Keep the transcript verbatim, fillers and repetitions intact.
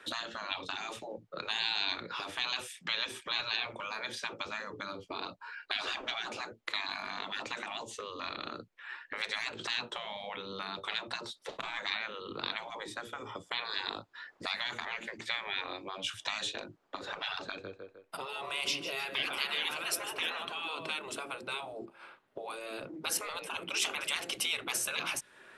مش عارف انا لو تعرفه، انا حرفيا لف بلف بلاد العالم كلها، نفسي ابقى زيه وكده. ف انا بحب ابعت لك ابعت لك على الواتس ال- الفيديوهات بتاعته والقناه بتاعته، تتفرج على ال- على هو بيسافر حرفيا. تعجبك اماكن كتير ما ما شفتهاش يعني، لو تحب ابعتها. اه ماشي، آه، بعت يعني انا سمعت عن موضوع طائر مسافر ده و... و... بس ما ما اتفرجتلوش على فيديوهات كتير، بس لا